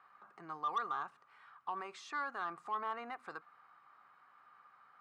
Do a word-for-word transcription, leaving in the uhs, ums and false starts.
in the lower left, I'll make sure that I'm formatting it for the